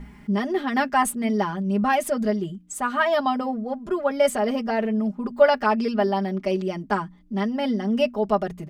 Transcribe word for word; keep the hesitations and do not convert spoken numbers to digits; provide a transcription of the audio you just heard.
ನನ್ ಹಣಕಾಸನ್ನೆಲ್ಲ ನಿಭಾಯ್ಸೋದ್ರಲ್ಲಿ ಸಹಾಯ ಮಾಡೋ ಒಬ್ರು ಒಳ್ಳೆ ಸಲಹೆಗಾರನ್ನ ಹುಡುಕೋಕ್ ಆಗ್ಲಿಲ್ವಲ ನನ್ ಕೈಲಿ ಅಂತ ನನ್ಮೇಲ್ ನಂಗೇ ಕೋಪ ಬರ್ತಿದೆ.